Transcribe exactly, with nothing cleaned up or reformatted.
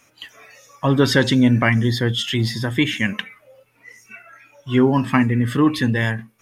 Although searching in binary search trees is efficient, you won't find any fruits in there.